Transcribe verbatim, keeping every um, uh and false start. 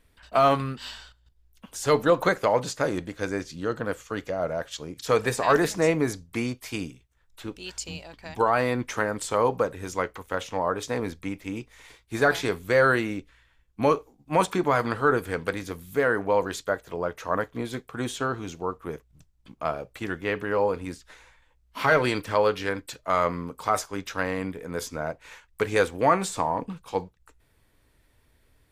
Um, so real quick though, I'll just tell you because it's you're gonna freak out actually. So this okay, artist name is B T. To B T, okay. Brian Transeau, but his like professional artist name is B T. He's actually a very mo- most people haven't heard of him, but he's a very well respected electronic music producer who's worked with uh, Peter Gabriel, and he's highly intelligent, um, classically trained, and this and that. But he has one song called